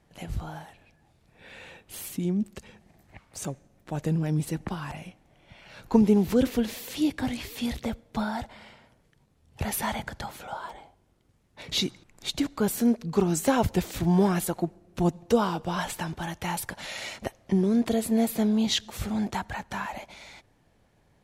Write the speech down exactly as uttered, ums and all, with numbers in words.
Adevăr. Simt, sau poate numai mi se pare, cum din vârful fiecărui fir de păr răsare câte o floare. Și știu că sunt grozav de frumoasă cu podoaba asta împărătească, dar nu îndrăznesc să mișc fruntea prea tare.